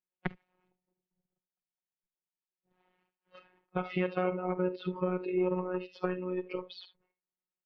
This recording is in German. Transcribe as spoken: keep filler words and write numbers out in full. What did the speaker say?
Nach vier Tagen Arbeitssuche hatte Eva und ich zwei neue Jobs.